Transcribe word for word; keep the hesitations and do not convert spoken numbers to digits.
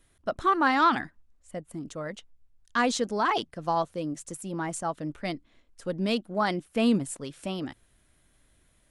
"But 'pon my honor," said Saint George, "I should like, of all things, to see myself in print. 'Twould make one famously famous."